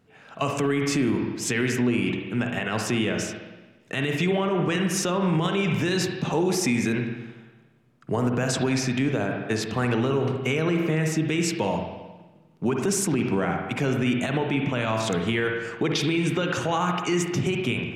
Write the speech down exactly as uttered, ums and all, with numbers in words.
A three two series lead in the N L C S. And if you want to win some money this postseason, one of the best ways to do that is playing a little A L E Fantasy Baseball with the Sleeper app, because the M L B playoffs are here, which means the clock is ticking